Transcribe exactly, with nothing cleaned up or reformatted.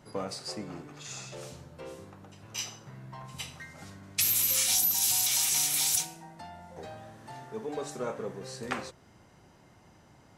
Passo o seguinte. Eu vou mostrar para vocês